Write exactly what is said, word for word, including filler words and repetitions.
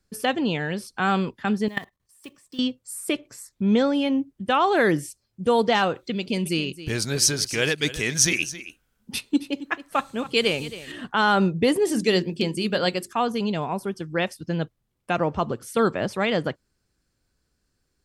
seven years um, comes in at sixty-six million dollars doled out to McKinsey. Business is good at McKinsey. Fuck, no kidding. Um, business is good at McKinsey, but like it's causing, you know, all sorts of rifts within the federal public service, right? As like